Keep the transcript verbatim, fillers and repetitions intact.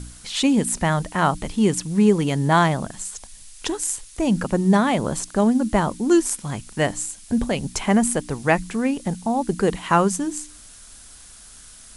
She has found out that he is really a nihilist. Just think of a nihilist going about loose like this and playing tennis at the rectory and all the good houses.